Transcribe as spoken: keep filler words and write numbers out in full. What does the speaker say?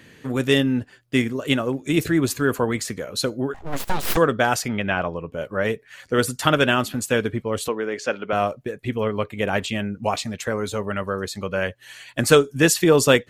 within the, you know, E three was three or four weeks ago. So we're, we're still sort of basking in that a little bit, right? There was a ton of announcements there that people are still really excited about. People are looking at I G N, watching the trailers over and over every single day. And so this feels like